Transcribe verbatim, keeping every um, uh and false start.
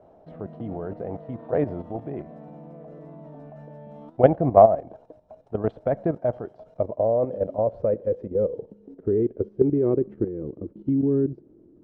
for keywords and key phrases will be. When combined, the respective efforts of on- and off-site S E O create a symbiotic trail of keywords,